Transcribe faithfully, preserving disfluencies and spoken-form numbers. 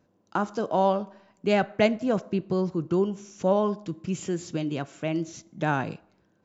After all, there are plenty of people who don't fall to pieces when their friends die.